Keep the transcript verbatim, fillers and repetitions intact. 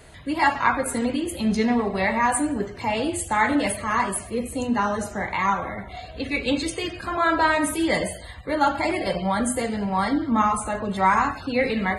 We have opportunities in general warehousing with pay starting as high as fifteen dollars per hour. If you're interested, come on by and see us. We're located at one seventy-one Mall Circle Drive here in Murfreesboro.